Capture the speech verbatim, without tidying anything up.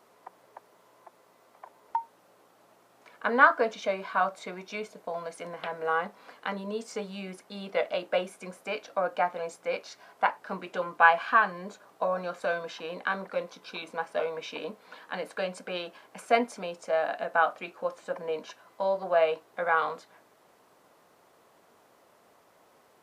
I'm now going to show you how to reduce the fullness in the hemline, and you need to use either a basting stitch or a gathering stitch. That can be done by hand or on your sewing machine. I'm going to choose my sewing machine, and it's going to be a centimetre, about three quarters of an inch, all the way around.